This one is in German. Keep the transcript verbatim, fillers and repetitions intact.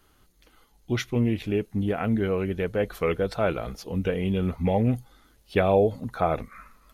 Ursprünglich lebten hier Angehörige der Bergvölker Thailands, unter ihnen Hmong, Yao und Karen.